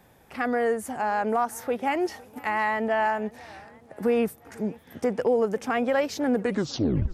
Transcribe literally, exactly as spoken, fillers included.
Cameras um, last weekend, and um, we did all of the triangulation and the biggest